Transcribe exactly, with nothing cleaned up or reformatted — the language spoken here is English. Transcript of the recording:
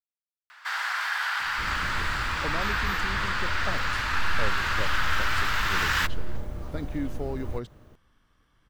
A managing to even get out of that toxic relationship. Thank you for your voice.